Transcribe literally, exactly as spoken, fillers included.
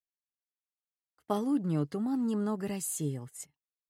К полудню туман немного рассеялся.